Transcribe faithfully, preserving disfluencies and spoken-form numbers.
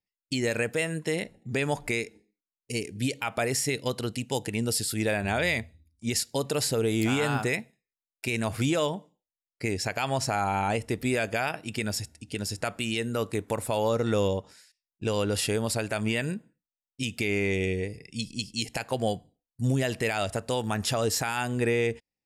y de repente vemos que eh, vi, aparece otro tipo queriéndose subir a la nave y es otro sobreviviente ah. que nos vio, que sacamos a este pibe acá y que nos, y que nos está pidiendo que por favor lo, lo, lo llevemos a él también y que y, y, y está como muy alterado, está todo manchado de sangre.